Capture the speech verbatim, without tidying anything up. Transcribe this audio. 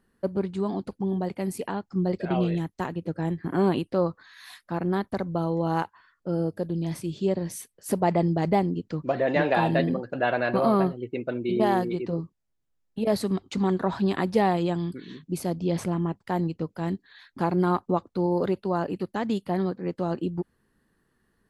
berjuang untuk mengembalikan si Al kembali ke dunia Al ya. nyata gitu kan. Heeh, itu karena terbawa eh, ke dunia sihir s- sebadan-badan gitu. Badannya nggak Bukan ada, cuma kesadarannya doang heeh, kan yang disimpan di iya gitu. itu. Iya, cum- cuman rohnya aja yang Mm-mm. bisa dia selamatkan gitu kan. Karena waktu ritual itu tadi kan, waktu ritual ibu